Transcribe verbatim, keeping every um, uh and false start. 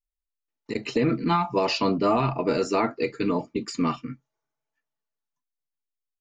Der Klempner war schon da, aber er sagt, er könne auch nix machen.